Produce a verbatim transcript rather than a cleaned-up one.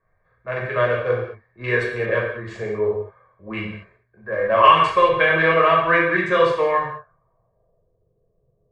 ninety-two point nine F M, E S P N every single weekday. Now, Oxbow, family owned and operated retail store.